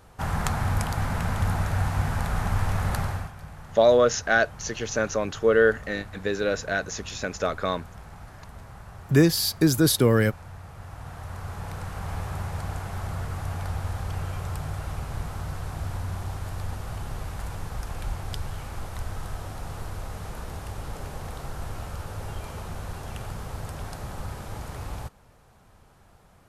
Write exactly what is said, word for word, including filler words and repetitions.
Follow us at Sixer Sense on Twitter and visit us at the sixer sense dot com. This is the story of